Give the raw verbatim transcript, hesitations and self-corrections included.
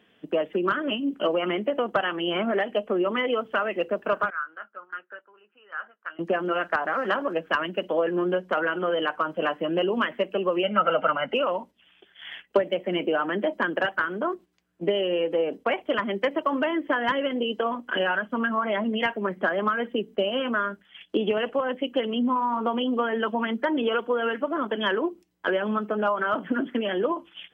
limpiar su imagen. Obviamente, todo para mí es, ¿verdad? El que estudió medios sabe que esto es propaganda, esto es un acto de publicidad, se están limpiando la cara, ¿verdad? Porque saben que todo el mundo está hablando de la cancelación de Luma, excepto el gobierno que lo prometió. Pues definitivamente están tratando de, de pues, que la gente se convenza de, ay, bendito, ahora son mejores, ay, mira cómo está de mal el sistema. Y yo les puedo decir que el mismo domingo del documental ni yo lo pude ver porque no tenía luz. Había un montón de abonados que no tenían luz.